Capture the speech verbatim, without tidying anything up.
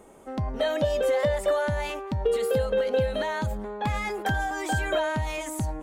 No need to ask why, just open your mouth.